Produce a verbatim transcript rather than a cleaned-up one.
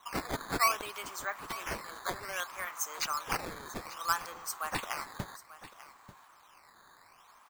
consolidated his reputation with regular appearances on in London's West End.